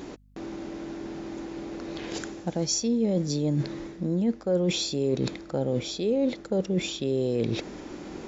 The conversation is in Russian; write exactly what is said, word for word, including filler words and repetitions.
россия один не карусель карусель карусель